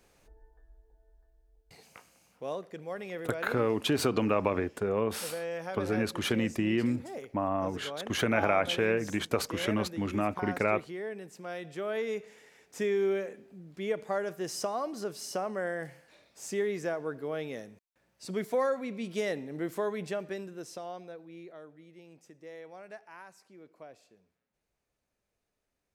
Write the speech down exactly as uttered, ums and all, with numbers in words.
Tak určitě se o tom dá bavit. Jo? Plzeň je zkušený tým, má už zkušené hráče, když ta zkušenost možná kolikrát So before we begin and before we jump into the psalm that we are reading today, I wanted to ask you a question.